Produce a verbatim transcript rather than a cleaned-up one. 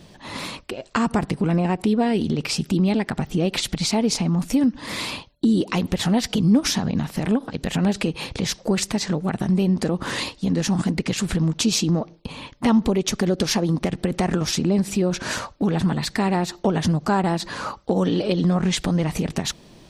A, partícula negativa y lexitimia, la capacidad de expresar esa emoción. Y hay personas que no saben hacerlo, hay personas que les cuesta, se lo guardan dentro, y entonces son gente que sufre muchísimo, dan por hecho que el otro sabe interpretar los silencios, o las malas caras, o las no caras, o el no responder a ciertas cosas.